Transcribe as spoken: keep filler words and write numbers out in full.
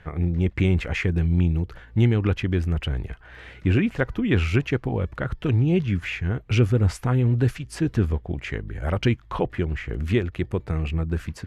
nie pięć, a siedem minut, nie miał dla ciebie znaczenia. Jeżeli traktujesz życie po łebkach, to nie dziw się, że wyrastają deficyty wokół ciebie, a raczej kopią się wielkie, potężne deficyty.